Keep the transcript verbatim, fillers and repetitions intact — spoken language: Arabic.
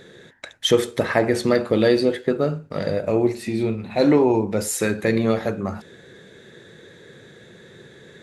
شفت حاجة اسمها ايكولايزر كده، آه، أول سيزون حلو بس تاني واحد ما